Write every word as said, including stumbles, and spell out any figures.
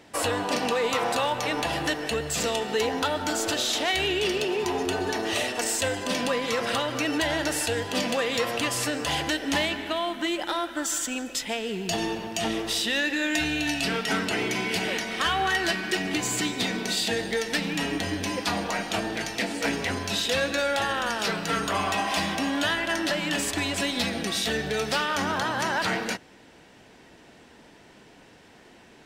Certain way of talking that puts all the others to shame. A certain way of hugging and a certain way of kissing that make all the others seem tame. Sugary, sugary, how I love to kiss you, sugary. How I love to kiss you, sugar ah, sugar ah. Night and day to squeeze you, sugar ah.